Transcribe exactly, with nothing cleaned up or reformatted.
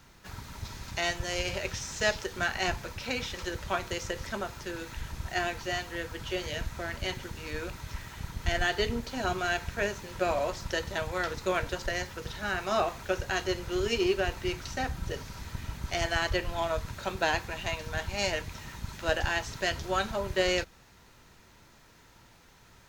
And they accepted my application to the point they said, come up to Alexandria, Virginia for an interview. And I didn't tell my present boss that uh, where I was going, just asked for the time off because I didn't believe I'd be accepted. And I didn't want to come back and hang in my head. But I spent one whole day of